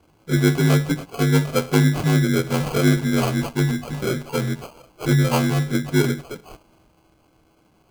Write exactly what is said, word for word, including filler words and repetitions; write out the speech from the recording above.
Les automatiques préviennent l'apparition de la centrale du dispositif électronique, généralement dédié à l'électrique.